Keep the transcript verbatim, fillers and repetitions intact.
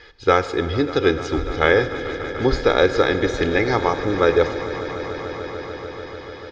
saß im hinteren Zugteil, musste also ein bisschen länger warten, weil der